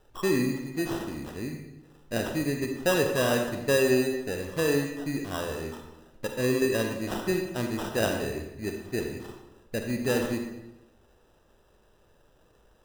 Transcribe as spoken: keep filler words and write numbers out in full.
proved this season that he was qualified to bowl for a whole two hours, but only on the distinct understanding, he had finished, that he does it